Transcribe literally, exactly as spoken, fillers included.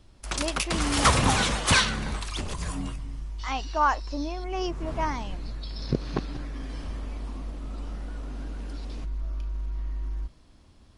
Literally nothing. Hey guys, can you leave your game?